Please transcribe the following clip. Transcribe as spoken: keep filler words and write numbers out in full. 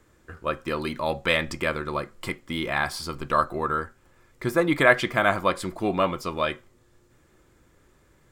like the elite all band together to like kick the asses of the Dark Order. Because then you could actually kind of have like some cool moments of like,